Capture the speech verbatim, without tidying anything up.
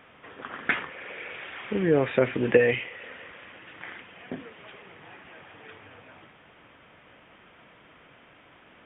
We'll be all set for the day.